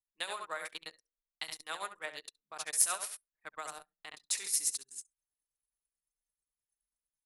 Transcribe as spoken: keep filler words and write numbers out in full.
No one wrote in it, and no one read it but herself, her brother, and two sisters.